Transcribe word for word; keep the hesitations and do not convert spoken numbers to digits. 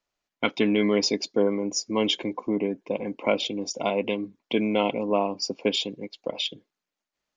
After numerous experiments, Munch concluded that Impressionist idiom did not allow sufficient expression.